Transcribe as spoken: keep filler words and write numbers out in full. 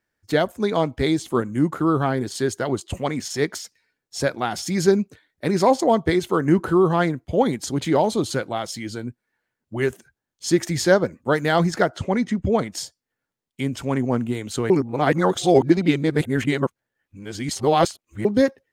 Definitely on pace for a new career high in assists. That was twenty-six set last season. And he's also on pace for a new career high in points, which he also set last season with sixty-seven. Right now, he's got twenty-two points in twenty-one games. So, I New York Soul, going to be a mid-year gamer. This is the last little bit.